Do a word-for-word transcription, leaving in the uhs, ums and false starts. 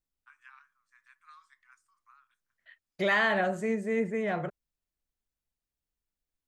Ah, ya, o sea, ya entrados en gastos, va. Claro, sí, sí, sí. aparte-